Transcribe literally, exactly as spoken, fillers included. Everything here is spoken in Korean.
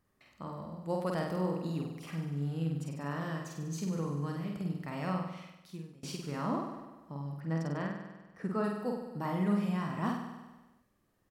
어, 무엇보다도 이 옥향님 제가 진심으로 응원할 테니까요. 기운 내시고요. 어, 그나저나 그걸 꼭 말로 해야 알아?